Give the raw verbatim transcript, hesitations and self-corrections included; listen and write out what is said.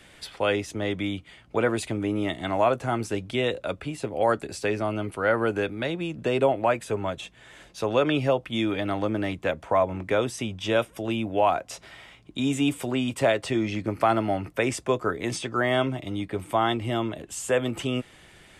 place, maybe whatever's convenient, and a lot of times they get a piece of art that stays on them forever that maybe they don't like so much. So let me help you and eliminate that problem. Go see Jeff Flea Watts. Easy Flea Tattoos. You can find him on Facebook or Instagram, and you can find him at seventeen